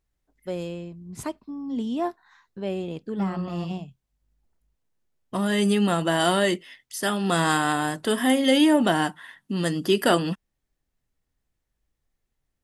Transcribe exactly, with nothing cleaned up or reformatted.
về sách lý á, về để tôi Ờ. làm nè. Ôi nhưng mà bà ơi, sao mà tôi thấy lý á bà, mình chỉ cần